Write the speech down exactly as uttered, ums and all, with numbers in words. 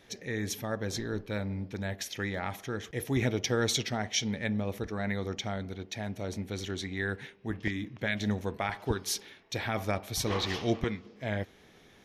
is far busier than the next three after it. If we had a tourist attraction in Milford or any other town that had ten thousand visitors a year, we'd be bending over backwards to have that facility open. Uh,